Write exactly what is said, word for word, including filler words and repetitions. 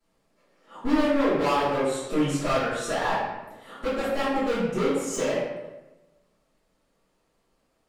We don't know why those three starters sat, but the fact that they did sit